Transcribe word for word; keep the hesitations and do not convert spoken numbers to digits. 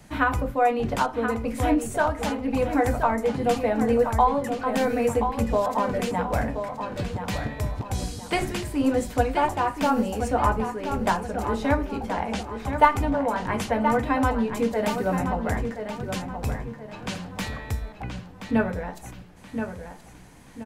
half before I need to upload it because I'm so excited to be a part of our digital family with all of the other amazing people on this network. This week's theme is twenty-five facts about me, so obviously that's what I'm going to share with you today. Fact number one, I spend more time on YouTube than I do on my homework. No regrets. No regrets.